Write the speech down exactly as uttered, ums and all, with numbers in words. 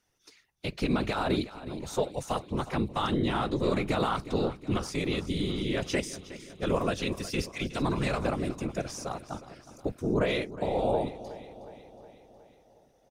è che magari, non so, ho fatto una campagna dove ho regalato una serie di accessi e allora la gente si è iscritta ma non era veramente interessata, oppure ho